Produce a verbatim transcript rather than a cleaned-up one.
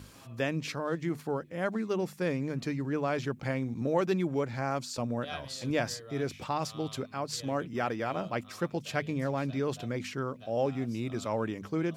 then charge you for every little thing until you realize you're paying more than you would have somewhere yeah, else. I mean, and yes, it is possible to outsmart yada yada, like triple checking airline deals to make sure all you need is already included.